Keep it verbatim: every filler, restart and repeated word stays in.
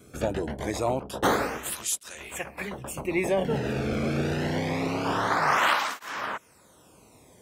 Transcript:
Fandom présente Frustré. Ça te plaît d'exciter les hommes?